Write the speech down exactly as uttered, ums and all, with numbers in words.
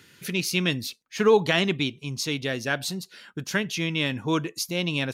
Anthony Simmons should all gain a bit in C J's absence, with Trent Junior and Hood standing out